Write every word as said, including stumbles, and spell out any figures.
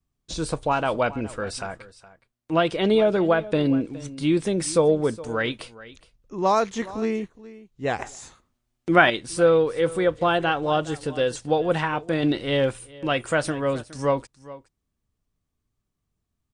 It's just a flat-out weapon for a sec. Like any other weapon, do you think Soul would break? Logically, yes. Right, so if we apply that logic to this, what would happen if, like, Crescent Rose broke